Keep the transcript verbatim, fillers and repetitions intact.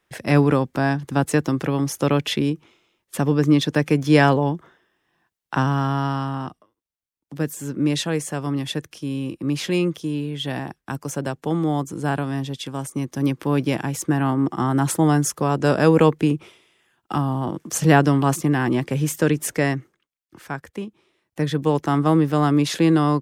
v Európe v dvadsiatom prvom storočí sa vôbec niečo také dialo a vôbec miešali sa vo mne všetky myšlienky, že ako sa dá pomôcť, zároveň, že či vlastne to nepôjde aj smerom na Slovensko a do Európy vzhľadom vlastne na nejaké historické fakty. Takže bolo tam veľmi veľa myšlienok,